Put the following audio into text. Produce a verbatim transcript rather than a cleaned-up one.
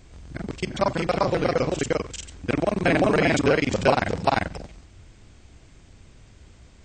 Now we keep talking about the Holy Ghost. Then one man, one man raised the Bible.